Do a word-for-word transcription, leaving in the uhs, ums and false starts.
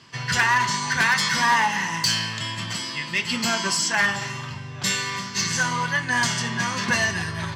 Cry, cry, cry, you make your mother sad. She's old enough to know better.